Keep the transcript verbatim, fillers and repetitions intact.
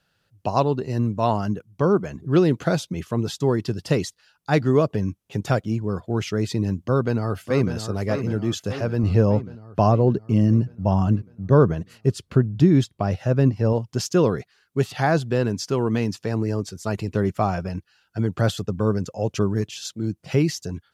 bottled in bond bourbon. It really impressed me from the story to the taste. I grew up in Kentucky where horse racing and bourbon are famous, bourbon are and I got famous, introduced to Heaven Hill bottled in bond bourbon. It's produced by Heaven Hill Distillery, which has been and still remains family owned since nineteen thirty-five. And I'm impressed with the bourbon's ultra rich, smooth taste and